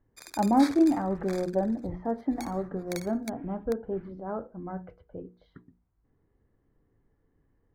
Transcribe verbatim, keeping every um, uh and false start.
A marking algorithm is such an algorithm that never pages out a marked page.